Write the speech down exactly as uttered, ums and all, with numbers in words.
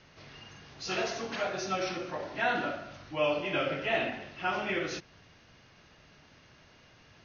So let's talk about this notion of propaganda. Well, you know, again, how many of us